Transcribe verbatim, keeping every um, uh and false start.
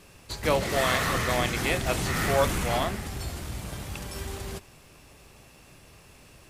skill point we're going to get. That's the fourth one.